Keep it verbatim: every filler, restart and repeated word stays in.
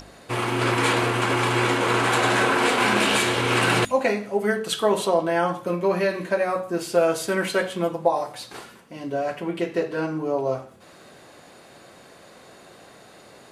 Okay, over here at the scroll saw now, I'm going to go ahead and cut out this uh, center section of the box. And uh, after we get that done, we'll uh,